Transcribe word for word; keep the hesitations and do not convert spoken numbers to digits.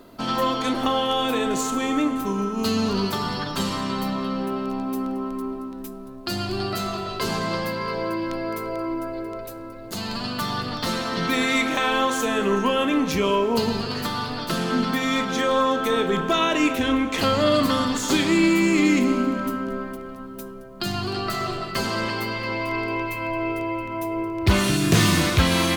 Broken heart in a swimming pool. Big house and a running joke. Big joke, everybody can come and see.